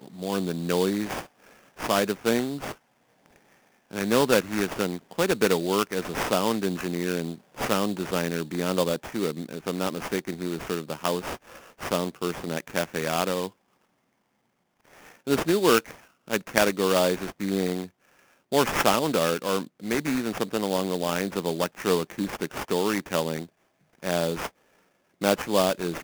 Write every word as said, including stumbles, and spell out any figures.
more in the noise side of things. And I know that he has done quite a bit of work as a sound engineer and sound designer beyond all that too. If I'm not mistaken, he was sort of the house sound person at Cafe Otto. And this new work I'd categorize as being more sound art, or maybe even something along the lines of electroacoustic storytelling, as Matchoulot is